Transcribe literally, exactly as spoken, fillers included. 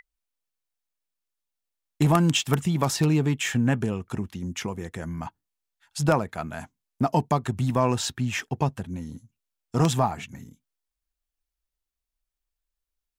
Ivan čtvrtý. Vasiljevič nebyl krutým člověkem. Zdaleka ne. Naopak býval spíš opatrný, rozvážný.